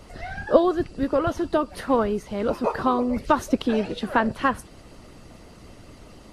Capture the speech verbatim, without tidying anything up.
All the, we've got lots of dog toys here, lots of Kongs, Buster Cubes, which are fantastic.